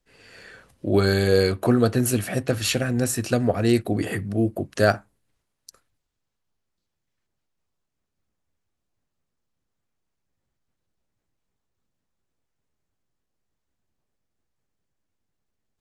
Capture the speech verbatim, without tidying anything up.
وكل ما تنزل في حتة في الشارع الناس يتلموا عليك وبيحبوك وبتاع.